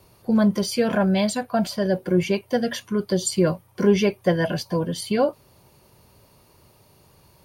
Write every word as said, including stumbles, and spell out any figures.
Documentació remesa consta de projecte d'explotació, projecte de restauració